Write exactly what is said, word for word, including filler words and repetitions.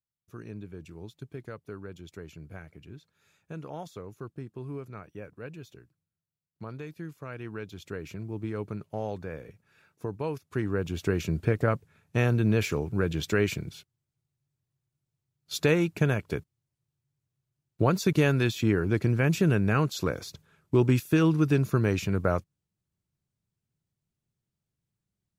for individuals to pick up their registration packages, and also for people who have not yet registered. Monday through Friday registration will be open all day for both pre-registration pickup and initial registrations. Stay connected. Once again this year, the convention announce list will be filled with information about